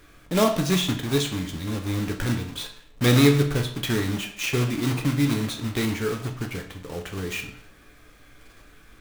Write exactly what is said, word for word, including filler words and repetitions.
In opposition to this reasoning of the independents, many of the Presbyterians show the inconvenience and danger of the projected alteration.